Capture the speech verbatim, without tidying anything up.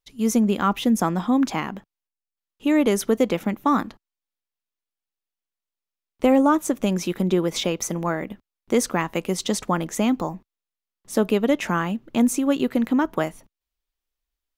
using the options on the Home tab. Here it is with a different font. There are lots of things you can do with shapes in Word. This graphic is just one example. So give it a try and see what you can come up with.